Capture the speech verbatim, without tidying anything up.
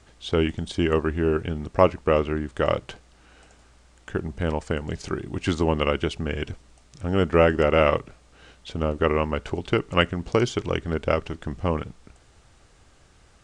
So you can see over here in the project browser you've got curtain panel family three, which is the one that I just made. I'm going to drag that out. So now I've got it on my tooltip, and I can place it like an adaptive component.